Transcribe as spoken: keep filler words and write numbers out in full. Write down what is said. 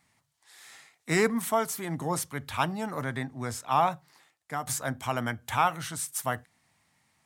Ebenfalls wie in Großbritannien oder den U S A gab es ein parlamentarisches Zwei